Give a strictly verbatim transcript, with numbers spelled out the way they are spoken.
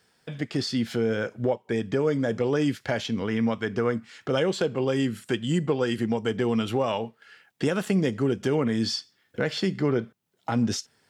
advocacy for what they're doing. They believe passionately in what they're doing, but they also believe that you believe in what they're doing as well. The other thing they're good at doing is they're actually good at understanding